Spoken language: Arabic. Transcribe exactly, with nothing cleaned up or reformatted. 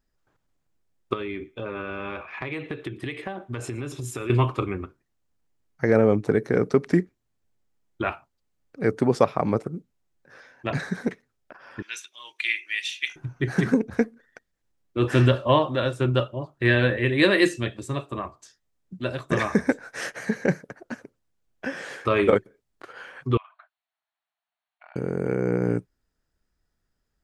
طيب آه حاجة انت بتمتلكها بس الناس بتستخدمها اكتر منك. حاجة أنا بمتلكها، طيبتي. لا. الطيبة صح عامة. لا. الناس اه اوكي ماشي. لا تصدق اه لا تصدق اه هي هي الإجابة اسمك، بس انا اقتنعت. لا اقتنعت. طيب. طيب. دور. أه...